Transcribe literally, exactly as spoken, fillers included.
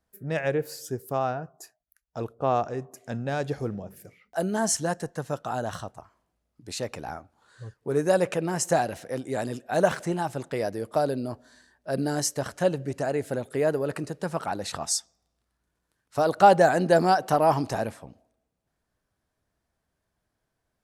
نعرف صفات القائد الناجح والمؤثر؟ الناس لا تتفق على خطأ بشكل عام، ولذلك الناس تعرف يعني على اختلاف القيادة. يقال أنه الناس تختلف بتعريف للقيادة ولكن تتفق على الأشخاص. فالقادة عندما تراهم تعرفهم.